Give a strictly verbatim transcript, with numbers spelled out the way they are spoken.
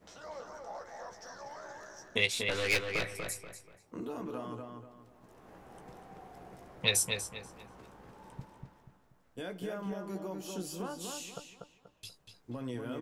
Jeszcze nie legę, legę, dobra. Jest, jest, jest. Jak ja mogę go przyzwać? Bo nie wiem.